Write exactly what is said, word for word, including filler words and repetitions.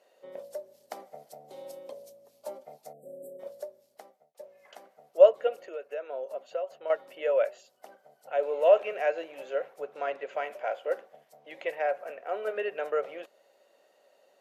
Welcome to a demo of SelfSmart P O S. I will log in as a user with my defined password. You can have an unlimited number of users.